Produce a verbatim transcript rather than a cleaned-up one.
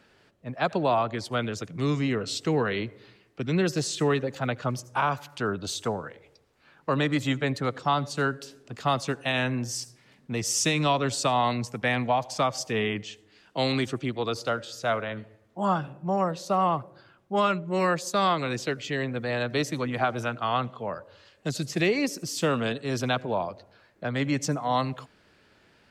An epilogue is when there's like a movie or a story, but then there's this story that kind of comes after the story. Or maybe if you've been to a concert, the concert ends, and they sing all their songs, the band walks off stage, only for people to start shouting, one more song, one more song, or they start cheering the band, and basically what you have is an encore. And so today's sermon is an epilogue. Uh, maybe it's an encore.